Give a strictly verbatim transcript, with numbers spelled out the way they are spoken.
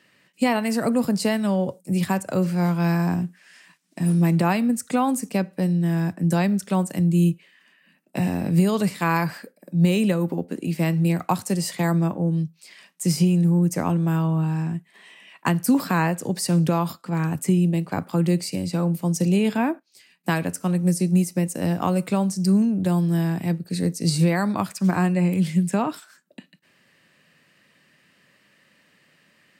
Ja, dan is er ook nog een channel die gaat over uh, uh, mijn diamond klant. Ik heb een, uh, een diamond klant en die uh, wilde graag meelopen op het event, meer achter de schermen, om te zien hoe het er allemaal uh, aan toe gaat op zo'n dag qua team en qua productie en zo, om van te leren. Nou, dat kan ik natuurlijk niet met uh, alle klanten doen. Dan uh, heb ik een soort zwerm achter me aan de hele dag.